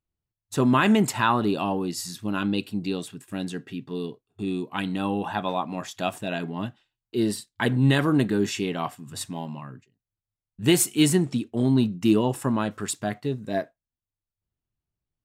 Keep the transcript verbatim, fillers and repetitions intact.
So my mentality always is when I'm making deals with friends or people who I know have a lot more stuff that I want is I never negotiate off of a small margin. This isn't the only deal from my perspective that